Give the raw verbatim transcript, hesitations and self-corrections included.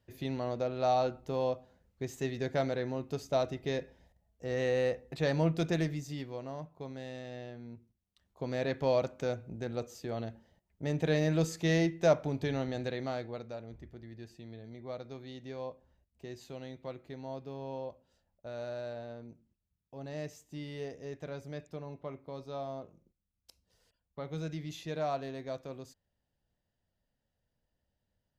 filmano dall'alto, queste videocamere molto statiche, e, cioè è molto televisivo, no? Come, come report dell'azione. Mentre nello skate, appunto, io non mi andrei mai a guardare un tipo di video simile. Mi guardo video che sono in qualche modo ehm, onesti e, e trasmettono un qualcosa, qualcosa di viscerale legato allo skate.